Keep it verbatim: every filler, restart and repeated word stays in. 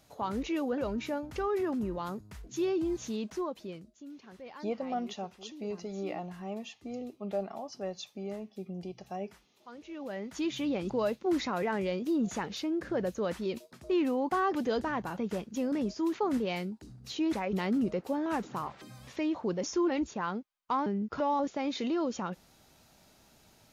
黄志文荣升周日女王，皆因其作品经常被安排。Jede Mannschaft spielte je ein Heimspiel und ein Auswärtsspiel gegen die drei. 黄志文其实演过不少让人印象深刻的作品，例如《巴不得爸爸的眼睛内苏凤莲》、《缺宅男女的关二嫂》、《飞虎的苏文强》、《On Call 三十六小时》。